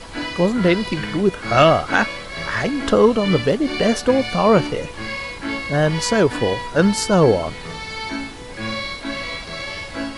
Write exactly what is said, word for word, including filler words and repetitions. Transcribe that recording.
It wasn't anything to do with her. I'm told on the very best authority. And so forth, and so on.